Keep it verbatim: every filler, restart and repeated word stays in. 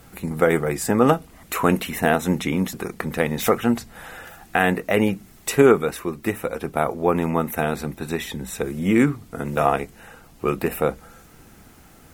looking very, very similar, twenty thousand genes that contain instructions, and any two of us will differ at about one in one thousand positions. So you and I will differ